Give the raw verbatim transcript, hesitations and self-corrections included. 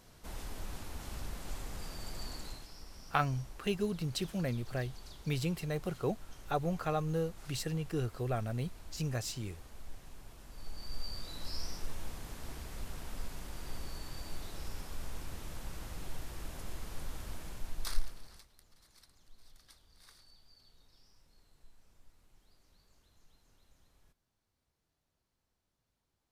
आं फैगौ दिन्थिफुंनायनिफ्राय मिजिं थिनायफोरखौ आबुं खालामनो बिसोरनि गोहोखौ लानानै जिंगा सियो।